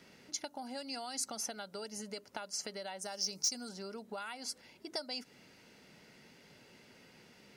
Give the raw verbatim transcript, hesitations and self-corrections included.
com reuniões com senadores e deputados federais argentinos e uruguaios e também